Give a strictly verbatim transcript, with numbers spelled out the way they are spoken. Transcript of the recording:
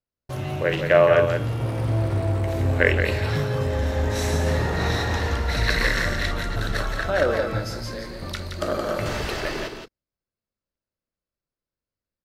Where you going? Where you going? Highly unnecessary. Uh,